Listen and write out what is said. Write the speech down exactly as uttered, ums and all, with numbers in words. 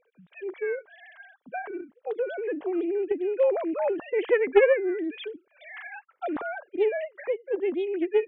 Seni görememişim. Ama yine dediğim gibi